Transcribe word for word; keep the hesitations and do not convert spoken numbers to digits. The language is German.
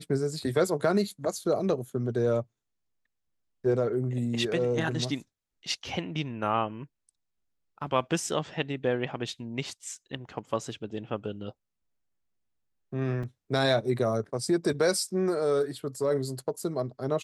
ich mir sehr sicher. Ich weiß auch gar nicht, was für andere Filme der, der da irgendwie. Ich bin äh, ehrlich, die, ich kenne die Namen, aber bis auf Halle Berry habe ich nichts im Kopf, was ich mit denen verbinde. Hm, naja, egal. Passiert den Besten. Äh, ich würde sagen, wir sind trotzdem an einer